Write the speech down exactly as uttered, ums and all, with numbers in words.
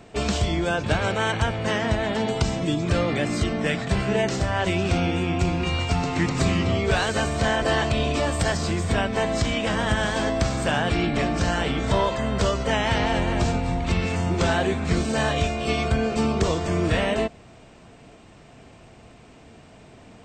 日は黙って見逃してくれたり、口には出さない優しさたちがさりげない温度で悪くない気分をくれる。